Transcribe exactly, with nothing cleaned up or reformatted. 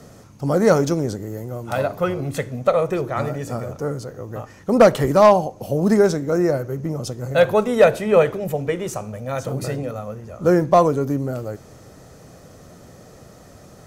同埋啲係佢中意食嘅嘢應該。係啦，佢唔食唔得啊，都要揀呢啲食嘅。都要食 OK。咁但係其他好啲嘅食嗰啲係俾邊個食嘅？誒，嗰啲就主要係供奉俾啲神明啊、祖先㗎啦，嗰啲就。裏面包括咗啲咩啊？例